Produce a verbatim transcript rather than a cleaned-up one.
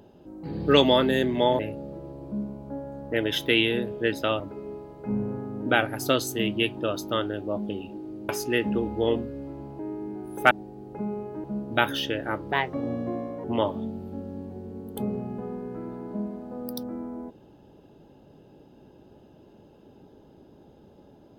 رمان ما نوشته رضا بر اساس یک داستان واقعی. فصل دوم، بخش اول. ما